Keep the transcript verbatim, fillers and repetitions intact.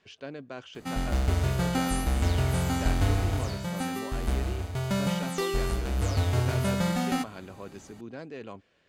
داشتن بخش تخصصی در دو بیمارستان معیری و شفای احیایی که در نزدیکی محل حادثه بودند اعلام